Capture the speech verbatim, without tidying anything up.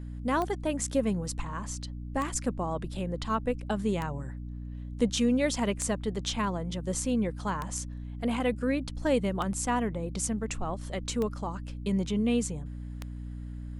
Now that Thanksgiving was past, basketball became the topic of the hour. The juniors had accepted the challenge of the senior class and had agreed to play them on Saturday, December twelfth at two o'clock in the gymnasium.